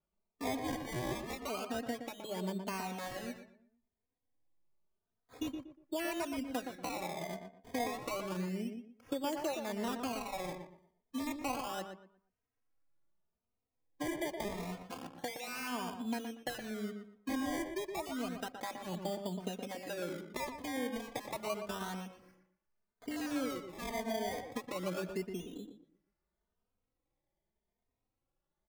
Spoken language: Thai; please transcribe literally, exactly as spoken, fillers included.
แต่เธอจะเกลียดมันตายไหมคิดว่ามันมีผลแต่เธอเคยไหมคิดว่าเคยนั้นน่าจะน่าจะน่าจะเคยว่ามันเป็นมันไม่เป็นเหมือนกับการของโตของเธอเป็นอะไรเลยก็คือมันเป็นกระบวนการที่อะไรที่เป็นระบบสี